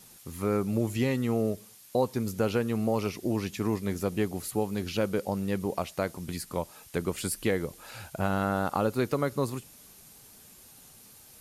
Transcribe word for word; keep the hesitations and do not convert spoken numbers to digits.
w mówieniu o tym zdarzeniu możesz użyć różnych zabiegów słownych, żeby on nie był aż tak blisko tego wszystkiego. Ale tutaj Tomek, no zwróć